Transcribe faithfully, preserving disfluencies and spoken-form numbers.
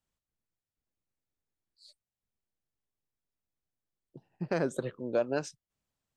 Estaré con ganas.